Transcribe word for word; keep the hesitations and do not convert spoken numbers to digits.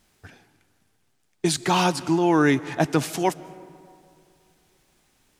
Is God's glory at the forefront?